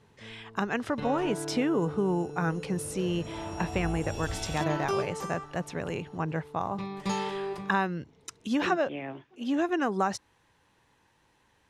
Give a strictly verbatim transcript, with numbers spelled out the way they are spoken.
Um, and for boys too, who um, can see a family that works together that way. So that that's really wonderful. Um, you Thank have a you. you have an illustrious